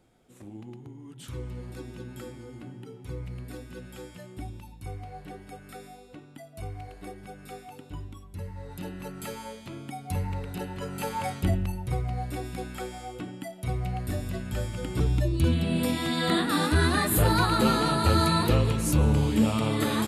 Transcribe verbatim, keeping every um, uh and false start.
付出。